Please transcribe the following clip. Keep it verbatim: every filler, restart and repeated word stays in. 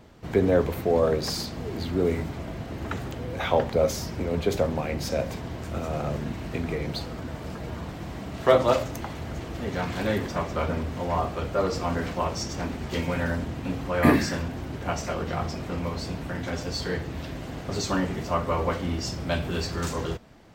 Been there before is is really helped us, you know, just our mindset um, in games. Front left. Hey John, I know you talked about him a lot, but that was Ondrej Palat's tenth game winner in, in the playoffs, and you passed Tyler Johnson for the most in franchise history. I was just wondering if you could talk about what he's meant for this group over the